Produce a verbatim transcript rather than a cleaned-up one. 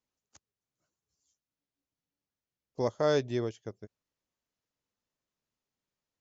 плохая девочка ты